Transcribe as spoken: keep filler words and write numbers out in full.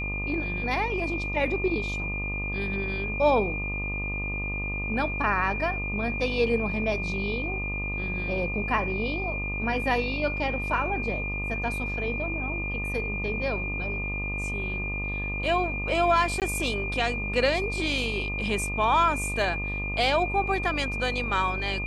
e, Uhum. né, e a gente perde o bicho. Uhum. Ou não paga, mantém ele no remedinho, é, Uhum. com carinho, mas aí eu quero, fala, Jack, você tá sofrendo ou não? O que que você entendeu? Eu- Sim. Eu, eu acho assim que a grande resposta é o comportamento do animal, né?